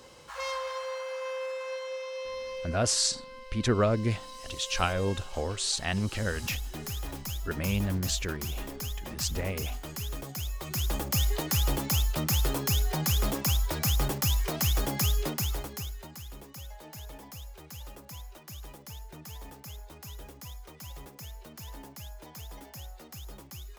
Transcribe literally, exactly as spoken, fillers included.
And thus, Peter Rugg and his child, horse, and carriage remain a mystery to this day.